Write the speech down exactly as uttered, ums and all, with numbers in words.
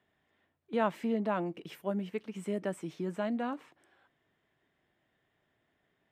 Ja, vielen Dank. Ich freue mich wirklich sehr, dass ich hier sein darf.